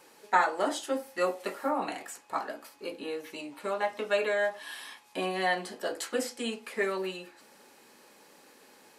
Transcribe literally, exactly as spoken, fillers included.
by Lustrous Silk, the Curl Max products. It is the Curl Activator and the Twisty Curly